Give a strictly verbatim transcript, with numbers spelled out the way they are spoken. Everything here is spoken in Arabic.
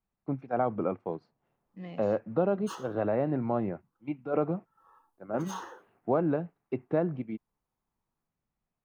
يكون في تلاعب بالالفاظ. ماشي. آه، درجه غليان الميه مية درجه، تمام، ولا التلج